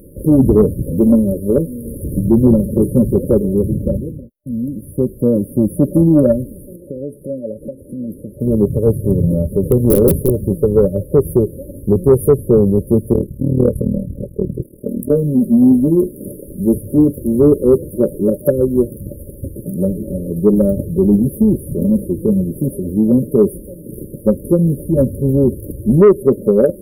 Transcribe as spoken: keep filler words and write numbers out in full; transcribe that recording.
poudre de manière vraie, donner l'impression que c'est pas du véritable. C'est ce nuage, correspond à la partie supérieure des paroxysmes, c'est-à-dire que c'est affecter les perceptions qui étaient immédiatement affectées. Ça donne une idée de ce qui pouvait être la taille de, la, de l'édifice. C'est un édifice gigantesque. Donc, comme ici on trouvait l'autre corps,